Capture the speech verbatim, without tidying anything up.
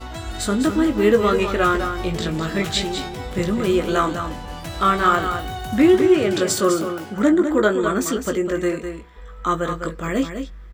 சொந்தமாய் வீடு வாங்குகிறான் என்ற மகிழ்ச்சி பெருமை எல்லாம். ஆனால் வீடு என்ற சொல் உடனுக்குடன் மனசில் பதிந்தது அவருக்கு பழைய